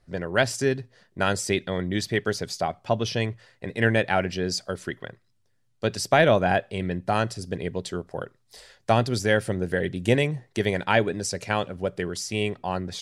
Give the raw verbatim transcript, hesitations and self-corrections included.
been arrested, non-state-owned newspapers have stopped publishing, and internet outages are frequent. But despite all that, Eamon Thant has been able to report. Thant was there from the very beginning, giving an eyewitness account of what they were seeing on the